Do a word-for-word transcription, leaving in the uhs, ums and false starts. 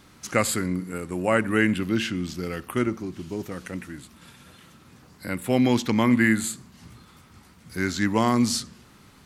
discussing uh, the wide range of issues that are critical to both our countries. And foremost among these is Iran's